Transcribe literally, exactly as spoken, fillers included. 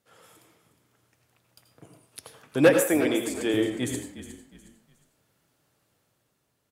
The next thing we need to do is